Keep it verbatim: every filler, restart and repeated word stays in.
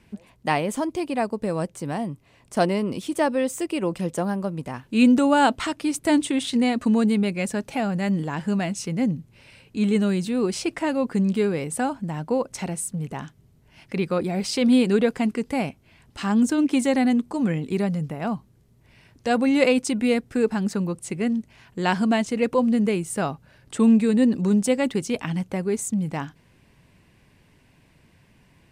나의 선택이라고 배웠지만 저는 히잡을 쓰기로 결정한 겁니다. 인도와 파키스탄 출신의 부모님에게서 태어난 라흐만 씨는 일리노이주 시카고 근교에서 나고 자랐습니다. 그리고 열심히 노력한 끝에 방송 기자라는 꿈을 이뤘는데요. 더블유 에이치 비 에프 방송국 측은 라흐만 씨를 뽑는 데 있어 종교는 문제가 되지 않았다고 했습니다.